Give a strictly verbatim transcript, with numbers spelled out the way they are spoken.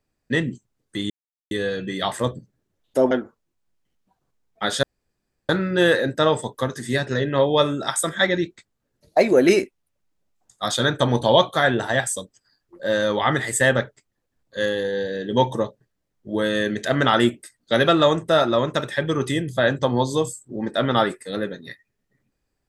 نني بي بيعفرطني. طب حلو. عشان انت لو فكرت فيها هتلاقي ان هو الاحسن حاجه ليك. ايوه ليه؟ عشان انت متوقع اللي هيحصل، آه، وعامل حسابك آه، لبكره، ومتأمن عليك غالبا. لو انت لو انت بتحب الروتين فانت موظف ومتأمن عليك غالبا يعني.